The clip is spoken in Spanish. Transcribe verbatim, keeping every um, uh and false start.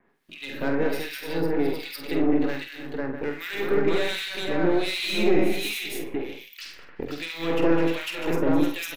y dejar de hacer cosas que no tengo que entrar. Pero yo creo que ya, ya me voy a ir, este, yo creo que me voy a echar unas pestañitas.